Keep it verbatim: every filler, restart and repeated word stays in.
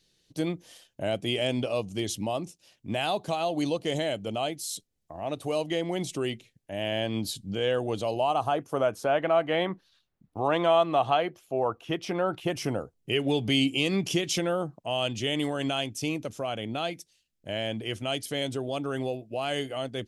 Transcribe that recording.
at the end of this month. Now, Kyle, we look ahead. The Knights are on a twelve-game win streak, and there was a lot of hype for that Saginaw game. Bring on the hype for Kitchener, Kitchener. It will be in Kitchener on January nineteenth, a Friday night. And if Knights fans are wondering, well, why aren't they